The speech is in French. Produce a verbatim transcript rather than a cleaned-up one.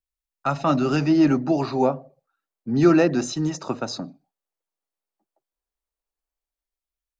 Afin de réveiller le bourgeois, miaulait de sinistre façon.